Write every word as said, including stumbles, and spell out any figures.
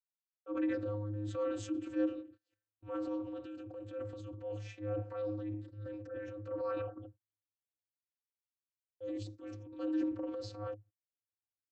Obrigadão, Anis. Ora, se tiver mais alguma dúvida quando tiver a fazer, eu posso chegar para o link da empresa onde trabalho. É isso, depois mandas-me por mensagem.